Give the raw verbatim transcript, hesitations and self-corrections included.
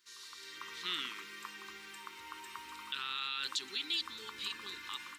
Hmm. Uh, do we need more people up